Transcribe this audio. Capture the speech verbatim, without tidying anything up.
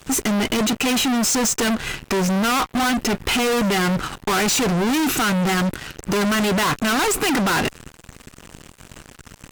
in the educational system does not want to pay them, or I should refund them, their money back. Now let's think about it.